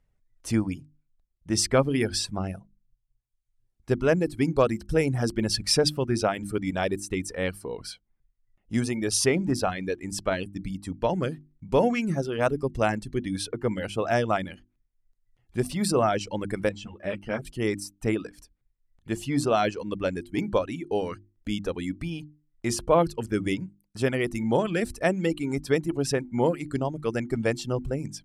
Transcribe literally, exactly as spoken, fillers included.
TUI. Discover your smile. The blended wing-bodied plane has been a successful design for the United States Air Force. Using the same design that inspired the B two bomber, Boeing has a radical plan to produce a commercial airliner. The fuselage on a conventional aircraft creates tail lift. The fuselage on the blended wing body, or B W B, is part of the wing, generating more lift and making it twenty percent more economical than conventional planes.